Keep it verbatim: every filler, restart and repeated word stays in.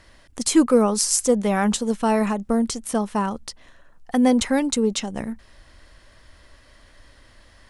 The two girls stood there until the fire had burnt itself out, and then turned to each other.